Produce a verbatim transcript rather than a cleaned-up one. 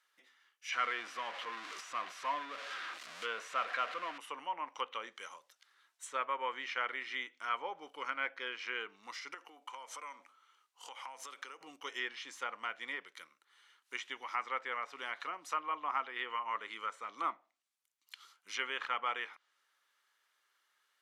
شهر ذات السلسال به سرکتنا مسلمانان کتایی پهات سبب آوی شهری جی اواب و کوهنک جه مشرک و کافران خو حاضر کربون که ایرشی سر مدینه بکن بشتی که حضرت رسول اکرم صلی الله علیه و آله و سلم جوه خبری